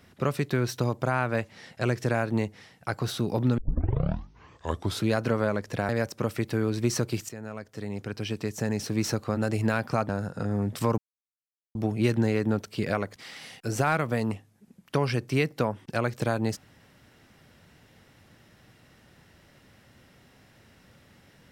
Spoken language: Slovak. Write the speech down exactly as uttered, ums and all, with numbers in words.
Profitujú z toho práve elektrárne, ako sú obnoviteľné. Ako sú jadrové elektrárne. Najviac profitujú z vysokých cien elektriny, pretože tie ceny sú vysoko nad ich náklad na tvorbu jednej jednotky elektriny. Zároveň to, že tieto elektrárne